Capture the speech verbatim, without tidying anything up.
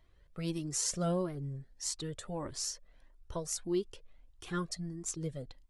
breathing slow and stertorous, pulse weak, countenance livid.